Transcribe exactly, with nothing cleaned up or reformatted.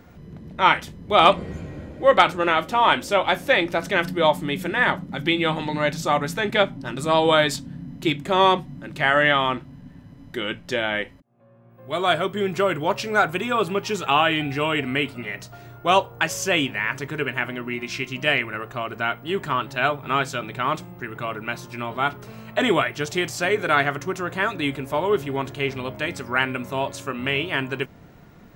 Alright, well, we're about to run out of time, so I think that's going to have to be all for me for now. I've been your humble narrator, Sideways Thinker, and as always, keep calm and carry on. Good day. Well, I hope you enjoyed watching that video as much as I enjoyed making it. Well, I say that, I could have been having a really shitty day when I recorded that. You can't tell, and I certainly can't. Pre-recorded message and all that. Anyway, just here to say that I have a Twitter account that you can follow if you want occasional updates of random thoughts from me and the...